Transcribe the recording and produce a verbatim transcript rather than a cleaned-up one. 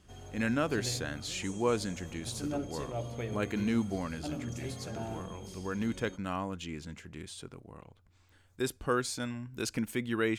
In another sense, she was introduced to the world, like a newborn is introduced to the world, or where new technology is introduced to the world. This person, this configuration